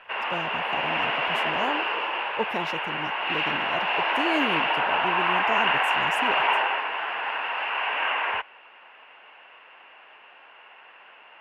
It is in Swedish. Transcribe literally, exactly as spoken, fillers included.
Så börjar man skära ner på personal och kanske till och med lägga ner. Och det är ju inte bra. Vi vill ju inte ha arbetslöshet.